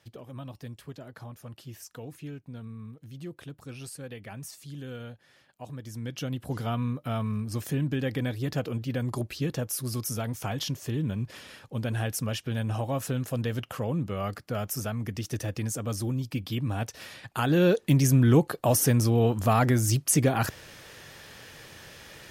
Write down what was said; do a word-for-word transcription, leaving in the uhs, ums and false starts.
Es gibt auch immer noch den Twitter-Account von Keith Schofield, einem Videoclip-Regisseur, der ganz viele, auch mit diesem Midjourney-Programm, ähm, so Filmbilder generiert hat und die dann gruppiert hat zu sozusagen falschen Filmen und dann halt zum Beispiel einen Horrorfilm von David Cronenberg da zusammengedichtet hat, den es aber so nie gegeben hat. Alle in diesem Look aus den so vage siebziger, achtziger